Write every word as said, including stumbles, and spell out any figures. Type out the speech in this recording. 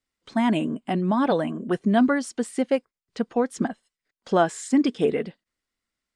planning, and modeling with numbers specific to Portsmouth, plus syndicated.